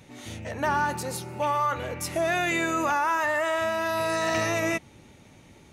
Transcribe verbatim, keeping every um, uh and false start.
And I just wanna tell you I